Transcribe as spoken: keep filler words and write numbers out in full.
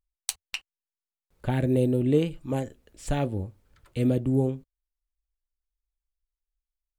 Kar neno lee ma Tsavo ema duong'.